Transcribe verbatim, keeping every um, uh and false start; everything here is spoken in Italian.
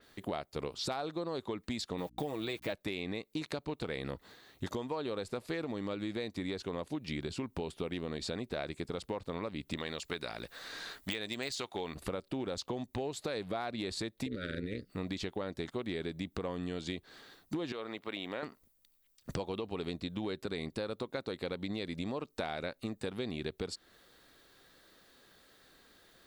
I quattro salgono e colpiscono con le catene il capotreno. Il convoglio resta fermo, i malviventi riescono a fuggire, sul posto arrivano i sanitari che trasportano la vittima in ospedale. Viene dimesso con frattura scomposta e varie settimane, non dice quante il Corriere, di prognosi. Due giorni prima, poco dopo le ventidue e trenta, era toccato ai carabinieri di Mortara intervenire per